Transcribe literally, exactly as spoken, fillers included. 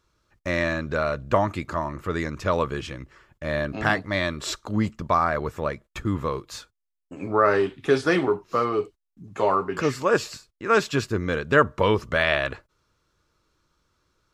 and uh, Donkey Kong for the Intellivision, and mm-hmm. Pac-Man squeaked by with like two votes. Right, because they were both garbage. Because let's let's just admit it, they're both bad.